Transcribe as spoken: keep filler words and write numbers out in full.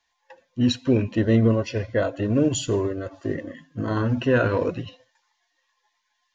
Gli spunti vengono cercati non solo in Atene, ma anche a Rodi.